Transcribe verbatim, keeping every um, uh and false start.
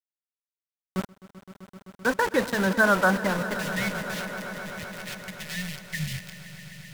Lo sai che ce ne sono tanti anche